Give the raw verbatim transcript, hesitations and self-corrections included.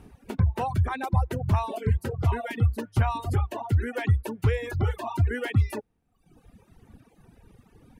But carnival to come. We ready to jump. We ready to wave. We ready to.